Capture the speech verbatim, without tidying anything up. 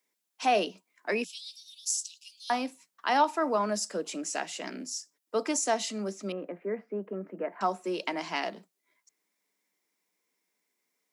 Hey, are you feeling a little stuck in life? I offer wellness coaching sessions. Book a session with me if you're seeking to get healthy and ahead.